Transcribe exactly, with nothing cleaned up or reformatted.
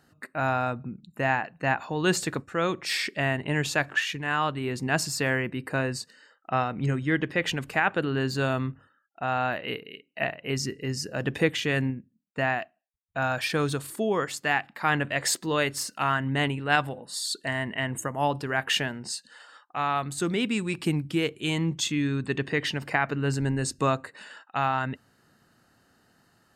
um, that that holistic approach and intersectionality is necessary because um, you know your depiction of capitalism uh, is is a depiction that uh, shows a force that kind of exploits on many levels and and from all directions. Um, so maybe we can get into the depiction of capitalism in this book. Um,